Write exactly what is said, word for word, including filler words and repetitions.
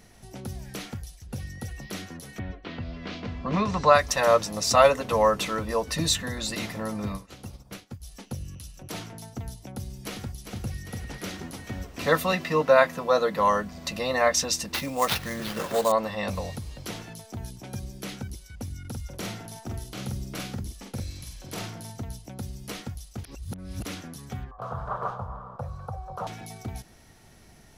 Remove the black tabs on the side of the door to reveal two screws that you can remove. Carefully peel back the weather guard to gain access to two more screws that hold on the handle.